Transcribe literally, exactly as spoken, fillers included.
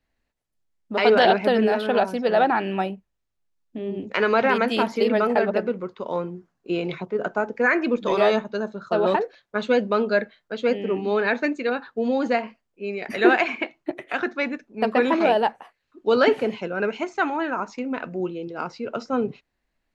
بفضل ايوه، انا اكتر بحب ان اشرب اللبن مع العصير باللبن العصير. عن الميه. مم. امم انا مره عملت بيدي عصير فليفر البنجر حلوه ده كده. بالبرتقال. يعني حطيت قطعت كده، عندي برتقانيه بجد؟ حطيتها في طب الخلاط وحلو. مع شويه بنجر مع شويه مم. رمان، عارفه انت اللي هو، وموزه، يعني اللي هو اخد فايده طب من كان كل حلو ولا حاجه. لا؟ والله كان حلو. انا بحس عموما العصير مقبول، يعني العصير اصلا